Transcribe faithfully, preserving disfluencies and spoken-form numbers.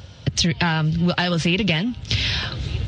Um, I will say it again.